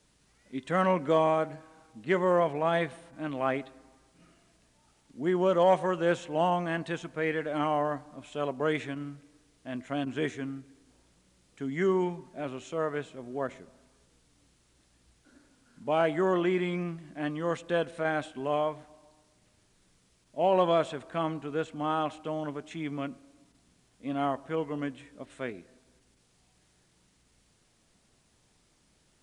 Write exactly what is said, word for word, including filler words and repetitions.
Eternal God, giver of life and light, we would offer this long-anticipated hour of celebration and transition to you as a service of worship. By your leading and your steadfast love, all of us have come to this milestone of achievement in our pilgrimage of faith.